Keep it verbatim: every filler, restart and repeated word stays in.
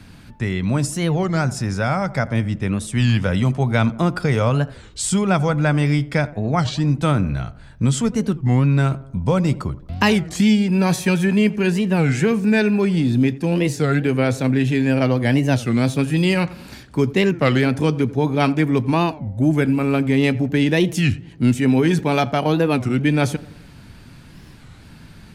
C'est moi c'est Ronald César qui a invité nous suivre un programme en créole sous la voix de l'Amérique, Washington. Nous souhaitons tout le monde bonne écoute. Haïti, Nations Unies, président Jovenel Moïse, mettons message devant l'Assemblée générale Organisation des Nations Unies, côté elle parle entre autres de programme développement gouvernement languien pour le pays d'Haïti. Monsieur Moïse prend la parole devant la tribune nationale.